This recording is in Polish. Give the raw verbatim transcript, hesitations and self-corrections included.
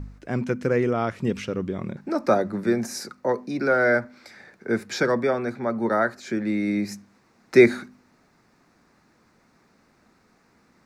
M T Trailach nieprzerobiony. No tak, więc o ile w przerobionych Magurach, czyli tych